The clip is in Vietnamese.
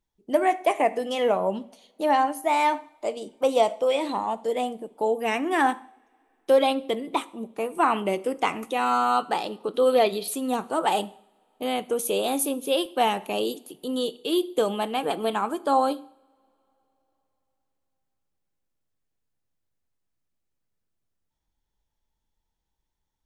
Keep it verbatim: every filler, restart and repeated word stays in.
Lúc đó chắc là tôi nghe lộn, nhưng mà không sao, tại vì bây giờ tôi á họ tôi đang cố gắng ờ, tôi đang tính đặt một cái vòng để tôi tặng cho bạn của tôi vào dịp sinh nhật các bạn, nên là tôi sẽ xem xét vào cái ý, ý tưởng mà nãy bạn mới nói với tôi.